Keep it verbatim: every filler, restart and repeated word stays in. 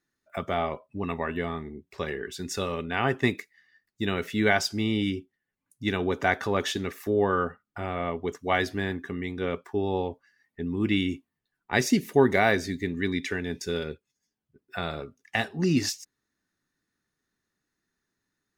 about one of our young players. And so now I think, you know, if you ask me, you know, with that collection of four, uh, with Wiseman, Kuminga, Poole, and Moody, I see four guys who can really turn into uh, at least